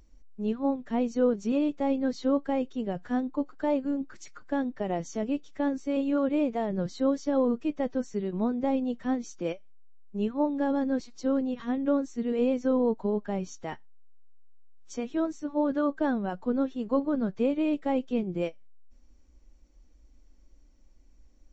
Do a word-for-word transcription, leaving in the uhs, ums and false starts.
日本海上自衛隊の哨戒機が韓国海軍駆逐艦から射撃管制用レーダーの照射を受けたとする問題に関して、日本側の主張に反論する映像を公開した。チェヒョンス報道官はこの日午後の定例会見で、